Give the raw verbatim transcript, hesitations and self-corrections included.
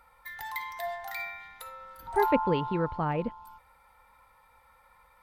"Perfectly," he replied.